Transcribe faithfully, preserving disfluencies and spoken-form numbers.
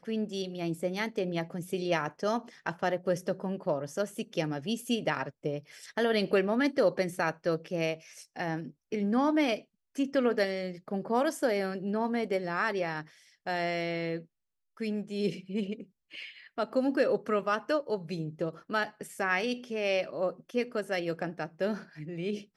Quindi mia insegnante mi ha consigliato a fare questo concorso, si chiama Vici d'Arte. Allora in quel momento ho pensato che ehm, il nome, titolo del concorso è un nome dell'area, eh, quindi ma comunque ho provato, ho vinto. Ma sai che, ho- che cosa io ho cantato lì?